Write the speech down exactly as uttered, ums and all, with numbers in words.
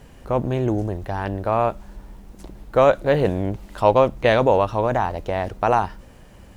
ก็ไม่รู้เหมือนกันก็ก็ก็เห็นเขาก็แกก็บอกว่าเขาก็ด่าแต่แกถูกปะล่ะ